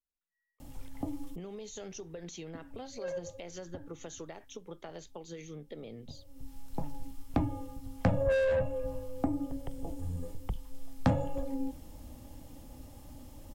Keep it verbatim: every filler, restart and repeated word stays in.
Només són subvencionables les despeses de professorat suportades pels ajuntaments.